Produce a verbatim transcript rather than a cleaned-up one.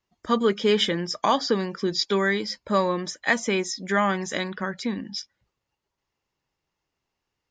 Publications also include stories, poems, essays, drawings and cartoons.